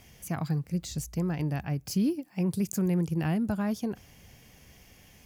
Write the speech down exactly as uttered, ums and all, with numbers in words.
Das ist ja auch ein kritisches Thema in der I T, eigentlich zunehmend in allen Bereichen.